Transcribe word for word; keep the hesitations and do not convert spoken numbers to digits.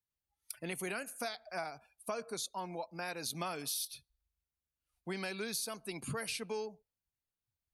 And if we don't fa- uh, focus on what matters most, we may lose something perishable